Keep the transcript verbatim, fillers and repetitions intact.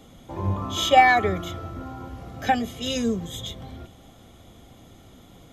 shattered, confused.